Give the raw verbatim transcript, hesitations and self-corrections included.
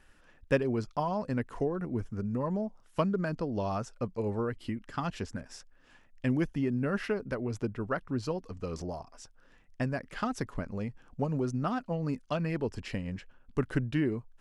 that it was all in accord with the normal, fundamental laws of overacute consciousness, and with the inertia that was the direct result of those laws, and that consequently one was not only unable to change, but could do